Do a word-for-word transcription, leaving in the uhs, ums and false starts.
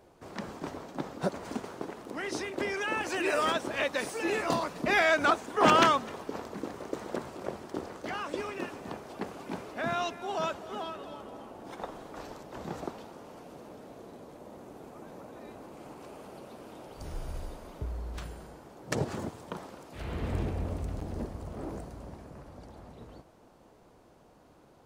We should be rising! Нас это сила! Э, нас from! Help! What?